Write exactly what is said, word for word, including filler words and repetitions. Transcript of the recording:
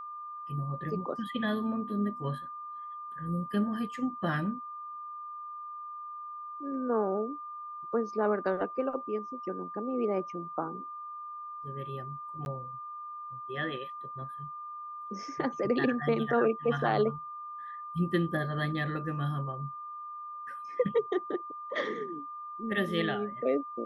Y nosotros ¿Qué hemos cosa? cocinado un montón de cosas, pero nunca hemos hecho un pan. No, pues la verdad ahora que lo pienso, yo nunca en mi vida he hecho un pan. Deberíamos como un día de estos, no sé, Hacer el intentar intento dañar a lo ver que qué más sale. amamos. Intentar dañar lo que más amamos. Pero sí, la Mm, verdad. pues